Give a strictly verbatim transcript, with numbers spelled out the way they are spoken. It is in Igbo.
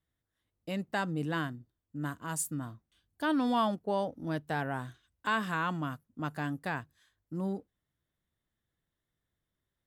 Inter Milan na Arsenal. Kanu Nwankwo nwetara aha ama maka nke a